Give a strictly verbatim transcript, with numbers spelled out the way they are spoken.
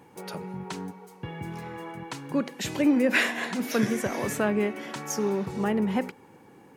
Tom. Gut, springen wir von dieser Aussage zu meinem Happy